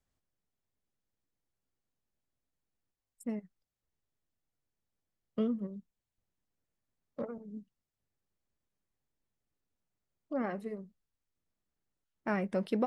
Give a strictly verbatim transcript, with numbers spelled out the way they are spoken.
Certo. Uhum. Uhum. Ah, viu? Ah, então que bom.